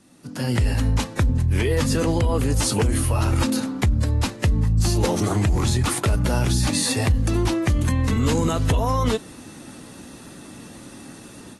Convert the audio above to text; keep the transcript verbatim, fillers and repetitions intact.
Ветер ловит свой фарт, словно мурзик в катарсисе. Ну на тон